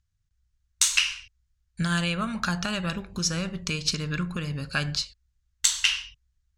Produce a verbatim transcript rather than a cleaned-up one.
Nareeba omu katare barikuguzayo ebiteekye birikureebeka gye.